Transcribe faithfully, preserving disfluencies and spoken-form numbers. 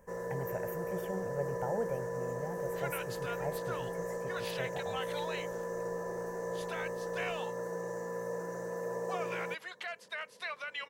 Eine Veröffentlichung über die Baudenkmäler des westlichen Kreisgebietes steht bis heute aus. Stand still! Well then, if you can't stand still, then you